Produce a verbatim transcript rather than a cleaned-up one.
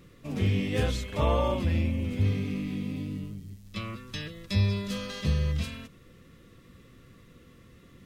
He is calling